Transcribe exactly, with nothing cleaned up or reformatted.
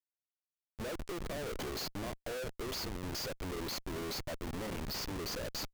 Like their colleges, not all Ursuline secondary schools have the name C S S.